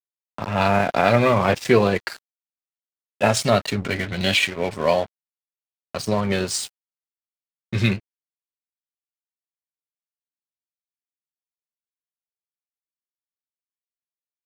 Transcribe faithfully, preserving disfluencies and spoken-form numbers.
I I don't know. I feel like that's not too big of an issue overall, as long as Mhm.